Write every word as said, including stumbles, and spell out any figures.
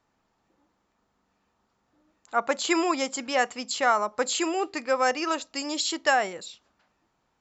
а почему я тебе отвечала почему ты говорила что ты не считаешь